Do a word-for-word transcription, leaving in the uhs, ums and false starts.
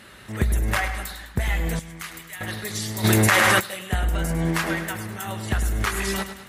With the bikers, backers, down the bitches when we take us, they love us. Right now from hoes, y'all some bitches.